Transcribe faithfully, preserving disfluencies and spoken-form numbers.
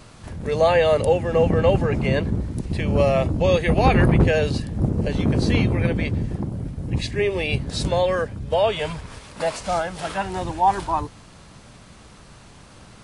rely on over and over and over again to uh, boil your water, because as you can see, we're going to be extremely smaller volume next time. I got another water bottle.